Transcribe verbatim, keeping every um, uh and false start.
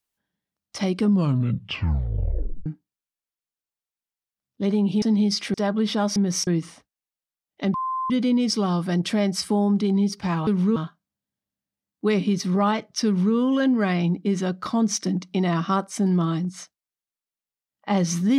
Take a moment. Letting Him and His truth establish us in His truth, and rooted in His love and transformed in His power to rule, where His right to rule and reign is a constant in our hearts and minds. As this